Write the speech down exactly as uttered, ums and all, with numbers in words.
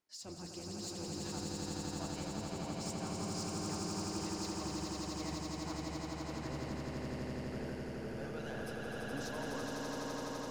som har gennemstået ham, og alle jordens stammer skal jamre ved hans komme. Ja, amen.